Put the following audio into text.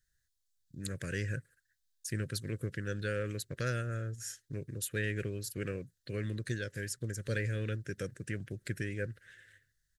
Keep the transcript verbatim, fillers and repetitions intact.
una pareja, sino pues por lo que opinan ya los papás, lo- los suegros, bueno, todo el mundo que ya te ha visto con esa pareja durante tanto tiempo, que te digan.